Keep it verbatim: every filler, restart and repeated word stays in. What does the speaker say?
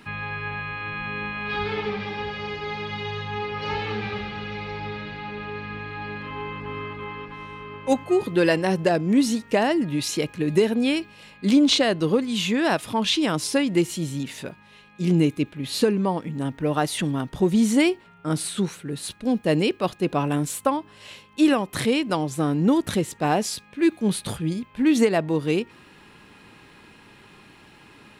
Au cours de la nada musicale du siècle dernier, l'Inchad religieux a franchi un seuil décisif. Il n'était plus seulement une imploration improvisée, un souffle spontané porté par l'instant, il entrait dans un autre espace plus construit, plus élaboré,